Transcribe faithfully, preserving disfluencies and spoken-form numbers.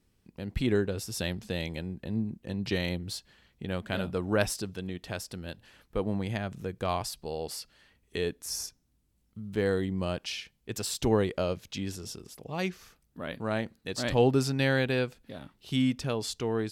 and Peter does the same thing, and, and, and James, you know, kind yeah. of the rest of the New Testament. But when we have the Gospels, it's very much, it's a story of Jesus's life. Right. Right. It's right. told as a narrative. Yeah. He tells stories